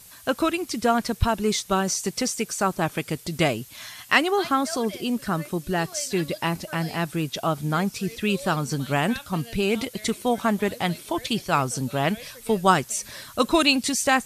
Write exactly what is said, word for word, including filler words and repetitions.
According to data published by Statistics South Africa today, annual household income for blacks stood at an average of ninety-three thousand rand compared to four hundred forty thousand rand for whites. According to Stats